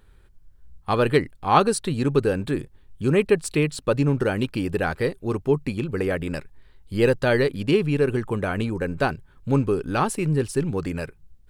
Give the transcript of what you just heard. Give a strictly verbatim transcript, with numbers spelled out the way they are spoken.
அவர்கள் ஆகஸ்ட் இருபது அன்று யுனைடட் ஸ்டேட்ஸ் பதினொன்று அணிக்கு எதிராக ஒரு போட்டியில் விளையாடினர், ஏறத்தாழ இதே வீரர்கள் கொண்ட அணியுடன் தான் முன்பு லாஸ் ஏஞ்சல்ஸில் மோதினர்.